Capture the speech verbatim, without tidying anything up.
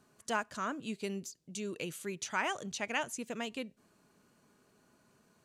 dot com. You can do a free trial and check it out, see if it might get